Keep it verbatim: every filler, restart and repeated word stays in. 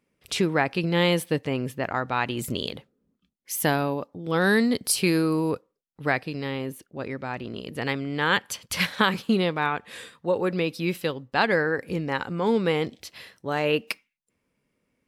to recognize the things that our bodies need. So learn to recognize what your body needs. And I'm not talking about what would make you feel better in that moment, like